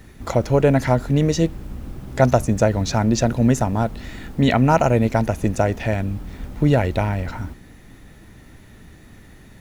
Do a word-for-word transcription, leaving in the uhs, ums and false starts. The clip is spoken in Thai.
ขอโทษด้วยนะคะคือนี่ไม่ใช่การตัดสินใจของฉันดิฉันคงไม่สามารถมีอำนาจอะไรในการตัดสินใจแทนผู้ใหญ่ได้ค่ะ